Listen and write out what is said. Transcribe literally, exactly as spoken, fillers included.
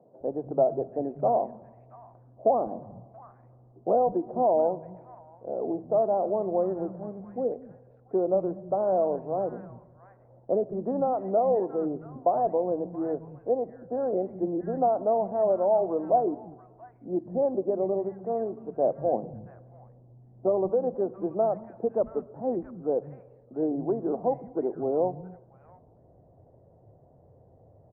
They just about get finished off. Why? Well, because uh, we start out one way and we kind of switch to another style of writing. And if you do not know the Bible, and if you're inexperienced and you do not know how it all relates, you tend to get a little discouraged at that point. So Leviticus does not pick up the pace that the reader hopes that it will.